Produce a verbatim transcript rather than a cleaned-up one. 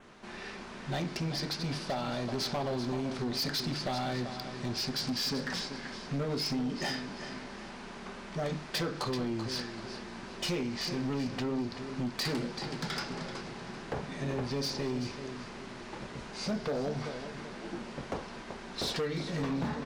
nineteen sixty-five, this follows me for sixty-five and sixty-six. Milliseat, bright turquoise case that really drew me to it. And it's just a simple, straight and